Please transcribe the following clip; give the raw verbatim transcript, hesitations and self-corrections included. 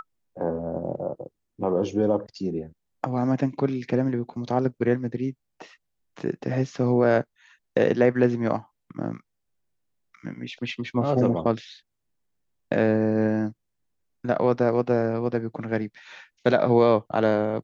آه ما بقاش بيلعب كتير يعني. أو عامة كل الكلام اللي بيكون متعلق بريال مدريد ت- تحس هو آه، اللعيب لازم يقع. ما- مش مش مش اه مفهومه طبعا. خالص. آه لا، وضع وضع وضع بيكون غريب. فلا هو اه على